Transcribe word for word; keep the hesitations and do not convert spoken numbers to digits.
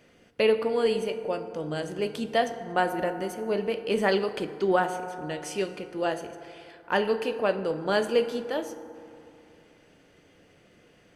Pero como dice, cuanto más le quitas, más grande se vuelve. Es algo que tú haces, una acción que tú haces. Algo que cuando más le quitas,